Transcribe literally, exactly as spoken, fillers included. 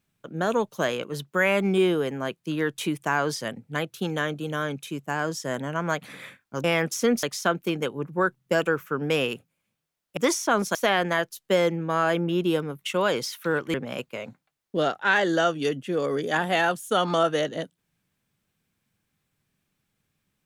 metal clay. It was brand new in like the year two thousand, nineteen ninety-nine, two thousand. And I'm like, and since like something that would work better for me, this sounds like sand that's been my medium of choice for making. Well, I love your jewelry. I have some of it, and